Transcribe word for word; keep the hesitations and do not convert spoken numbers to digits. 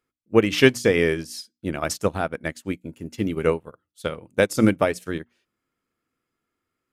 What he should say is, you know, I still have it next week and continue it over. So that's some advice for you.